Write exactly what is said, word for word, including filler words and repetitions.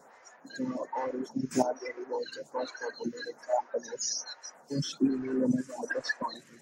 The original BlackBerry was the first popular example of push email in a wireless connection.